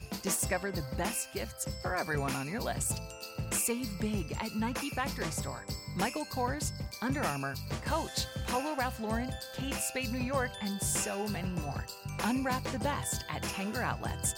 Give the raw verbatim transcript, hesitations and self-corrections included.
Discover the best gifts for everyone on your list. Save big at Nike Factory Store, Michael Kors, Under Armour, Coach, Polo Ralph Lauren, Kate Spade New York, and so many more. Unwrap the best at Tanger Outlets.